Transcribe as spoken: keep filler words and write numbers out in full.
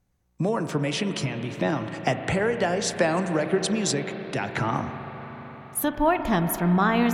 More information can be found at paradise found records music dot com. Support comes from Myers